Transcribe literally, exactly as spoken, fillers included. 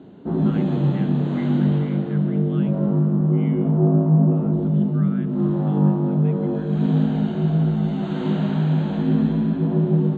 nine to ten. We appreciate every like, view, uh, subscribe, comment, so thank you very much.